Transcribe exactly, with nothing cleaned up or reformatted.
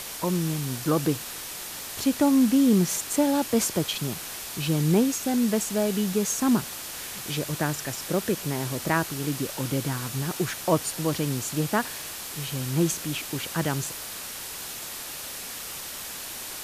o mění zloby. Přitom vím zcela bezpečně, že nejsem ve své bídě sama, že otázka spropitného trápí lidi odedávna, už od stvoření světa, že nejspíš už Adam